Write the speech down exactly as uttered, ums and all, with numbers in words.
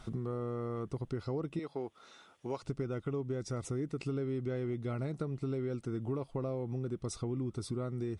ته په خبر کې خو وخت پیدا کړو بیا چار سوي تتللې بیا یې غاڼې تم تللې ویل ته ګړه خوړه او موږ د پس خولو تصویران دي